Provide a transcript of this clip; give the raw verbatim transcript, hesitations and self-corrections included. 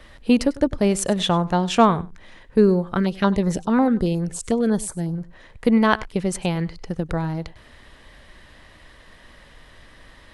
He took the place of Jean Valjean, who, on account of his arm being still in a sling, could not give his hand to the bride.